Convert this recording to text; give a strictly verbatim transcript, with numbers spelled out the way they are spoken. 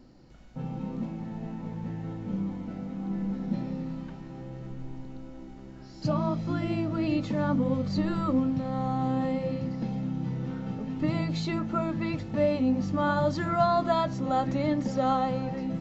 Softly we tremble tonight. A picture perfect fading smiles are all that's left in sight.